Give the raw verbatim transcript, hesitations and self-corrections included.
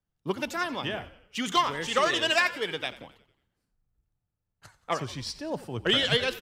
Look at the timeline. Yeah. She was gone. Where She'd she already is. been evacuated at that point. All right. So she's still fully pregnant. Are you, are you guys